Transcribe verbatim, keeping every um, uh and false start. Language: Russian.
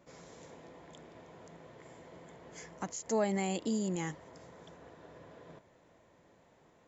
отстойное имя